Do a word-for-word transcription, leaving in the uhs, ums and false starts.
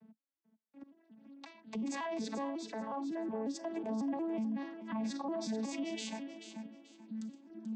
These high schools are all members of the Illinois High School Association.